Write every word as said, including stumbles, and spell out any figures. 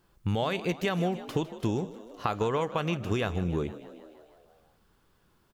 মই এতিয়া মোৰ ঠোঁটটো সাগৰৰ পানীত ধুই আহোঁগৈ।